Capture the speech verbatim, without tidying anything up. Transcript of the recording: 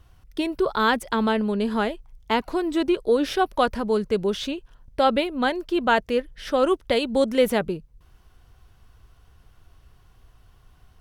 কিন্তু আজ আমার মনে হয়, এখন যদি ওইসব কথা বলতে বসি, তবে মন কি বাতের স্বরূপটাই বদলে যাবে।